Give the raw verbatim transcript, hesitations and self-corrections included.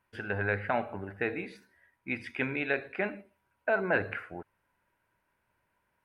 s lehlak-a uqbel tadist, yettkemmil akken arma d keffus.